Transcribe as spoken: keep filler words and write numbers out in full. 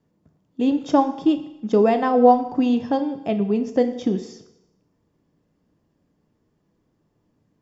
Lim Chong Keat Joanna Wong Quee Heng and Winston Choos